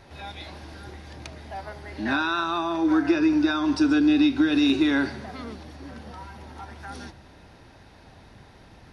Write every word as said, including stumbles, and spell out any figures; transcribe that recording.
Now we're getting down to the nitty-gritty here.